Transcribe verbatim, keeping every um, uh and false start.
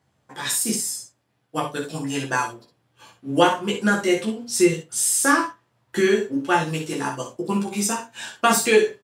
pas six. Ou après combien le barou. Ou après maintenant tête tout, c'est ça que vous pouvez mettre là-bas. Vous comprenez pour qui ça? Parce que